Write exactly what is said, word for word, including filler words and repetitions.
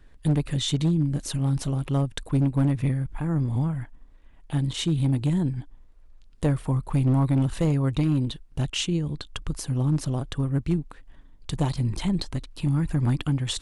and because she deemed that Sir Launcelot loved Queen Guinevere paramour, and she him again, therefore Queen Morgan le Fay ordained that shield to put Sir Launcelot to a rebuke, to that intent that King Arthur might understand